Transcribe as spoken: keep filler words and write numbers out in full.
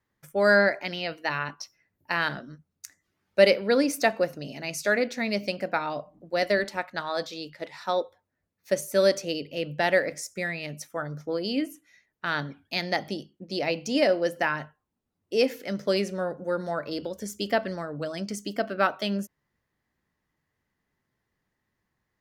before any of that. Um, but it really stuck with me. And I started trying to think about whether technology could help facilitate a better experience for employees. Um, and that the, the idea was that if employees were, were more able to speak up and more willing to speak up about things,